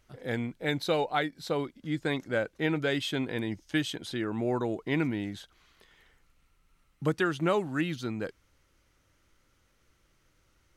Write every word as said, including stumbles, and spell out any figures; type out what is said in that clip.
And and so I so you think that innovation and efficiency are mortal enemies, but there's no reason that